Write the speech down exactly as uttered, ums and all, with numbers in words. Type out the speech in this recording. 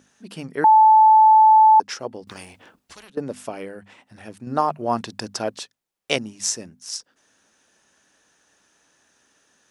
became irritated that troubled me, put it in the fire, and have not wanted to touch any since.